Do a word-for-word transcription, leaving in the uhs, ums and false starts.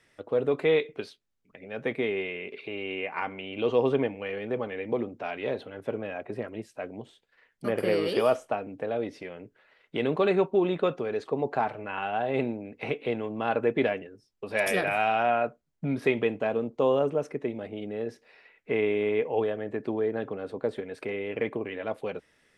Me acuerdo que, pues, imagínate que eh, a mí los ojos se me mueven de manera involuntaria, es una enfermedad que se llama nistagmus, me Ok. reduce bastante la visión. Y en un colegio público tú eres como carnada en, en un mar de pirañas. O sea, Claro. era, se inventaron todas las que te imagines. Eh, obviamente tuve en algunas ocasiones que recurrir a la fuerza